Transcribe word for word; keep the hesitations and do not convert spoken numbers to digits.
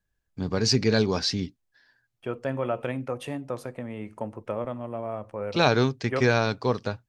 Me parece que era algo así. Yo tengo la treinta ochenta, o sea que mi computadora no la va a poder. Claro, te Yo, queda corta.